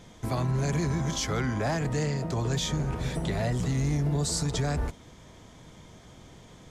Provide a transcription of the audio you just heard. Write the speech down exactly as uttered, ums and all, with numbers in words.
Vanları çöllerde dolaşır, geldiğim o sıcak